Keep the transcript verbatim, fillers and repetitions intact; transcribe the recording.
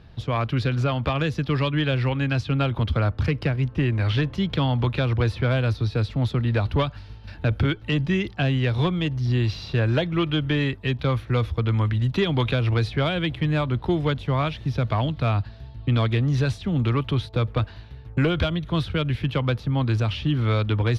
Bonsoir à tous, Elsa en parlait. C'est aujourd'hui la journée nationale contre la précarité énergétique. En Bocage-Bressuire, l'association Solidartois peut aider à y remédier. L'Agglo de B étoffe l'offre de mobilité en Bocage-Bressuire avec une aire de covoiturage qui s'apparente à une organisation de l'autostop. Le permis de construire du futur bâtiment des archives de Bressuire